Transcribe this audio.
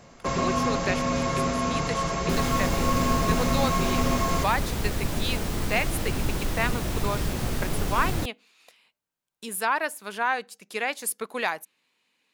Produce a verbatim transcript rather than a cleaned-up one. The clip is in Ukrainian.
Хочу теж розуміти, що міністерство не готові бачити такі тексти і такі теми в художньому напрацюванні, і зараз вважають такі речі спекуляцією.